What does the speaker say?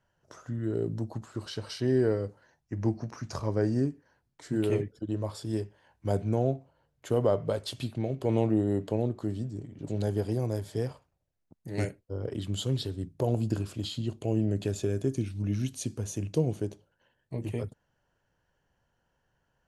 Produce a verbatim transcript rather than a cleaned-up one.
plus, heu, beaucoup plus recherché, heu et beaucoup plus travaillé que, heu, OK. que les Marseillais. Maintenant, tu vois, bah bah, typiquement pendant le pendant le covid, on n'avait rien à faire et Ouais. heu et je me souviens que j'avais pas envie de réfléchir, pas envie de me casser la tête et je voulais juste, tu sais, passer le temps, en fait et bah OK.